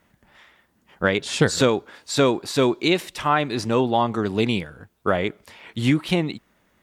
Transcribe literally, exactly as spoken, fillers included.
right? Sure. So so so if time is no longer linear, right, you can